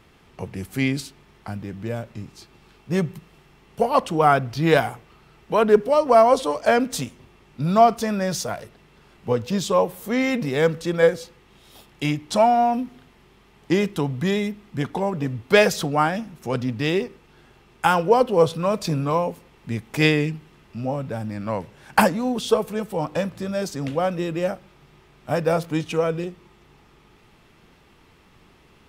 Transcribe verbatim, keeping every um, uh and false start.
of the feast, and they bear it. The pots were there, but the pots were also empty, nothing inside. But Jesus filled the emptiness. He turned it to be become the best wine for the day, and what was not enough became more than enough. Are you suffering from emptiness in one area, either spiritually